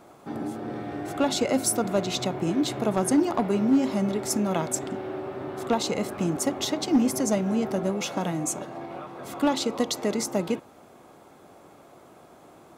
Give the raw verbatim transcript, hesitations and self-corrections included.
W klasie F sto dwadzieścia pięć prowadzenie obejmuje Henryk Synoracki. W klasie F pięćset trzecie miejsce zajmuje Tadeusz Harenza. W klasie T czterysta G